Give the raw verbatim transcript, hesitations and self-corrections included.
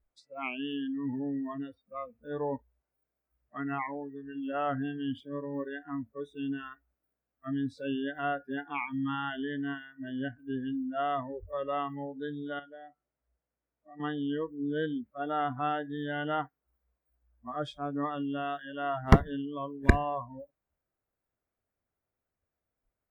نستعينه ونستغفره ونعوذ بالله من شرور أنفسنا ومن سيئات أعمالنا من يهده الله فلا مضل له ومن يضلل فلا هادي له وأشهد أن لا إله إلا الله